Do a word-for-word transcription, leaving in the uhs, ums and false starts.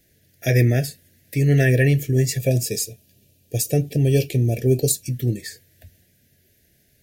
Además, tiene una gran influencia francesa, bastante mayor que en Marruecos y Túnez.